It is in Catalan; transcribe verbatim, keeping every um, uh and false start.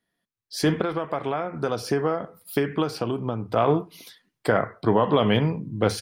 Sempre es va parlar de la seva feble salut mental que, probablement, va ser